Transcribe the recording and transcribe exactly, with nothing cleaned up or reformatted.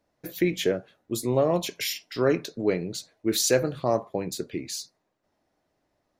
feature was large straight wings with seven hardpoints apiece.